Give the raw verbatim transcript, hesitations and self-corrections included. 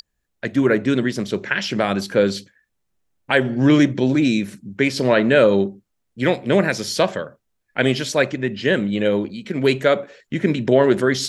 I do what I do. And the reason I'm so passionate about it is because I really believe, based on what I know, you don't, no one has to suffer. I mean, just like in the gym, you know, you can wake up, you can be born with very